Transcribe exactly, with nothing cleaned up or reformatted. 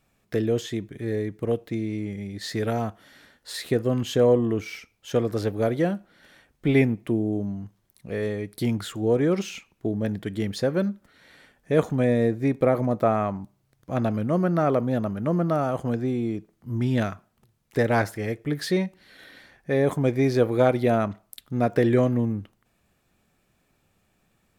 τελειώσει η πρώτη σειρά σχεδόν σε όλους, σε όλα τα ζευγάρια, πλην του ε, Kings Warriors που μένει το Game επτά. Έχουμε δει πράγματα αναμενόμενα, αλλά μη αναμενόμενα. Έχουμε δει μία τεράστια έκπληξη. Έχουμε δει ζευγάρια να τελειώνουν